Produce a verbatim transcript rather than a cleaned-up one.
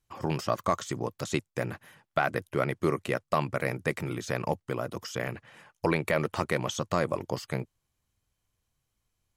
runsaat kaksi vuotta sitten, päätettyäni pyrkiä Tampereen teknilliseen oppilaitokseen, olin käynyt hakemassa Taivalkosken